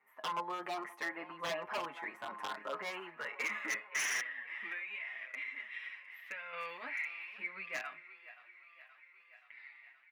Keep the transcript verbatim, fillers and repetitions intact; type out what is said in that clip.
I'm a little gangster to be writing poetry sometimes, okay? But, but yeah. So, here we go.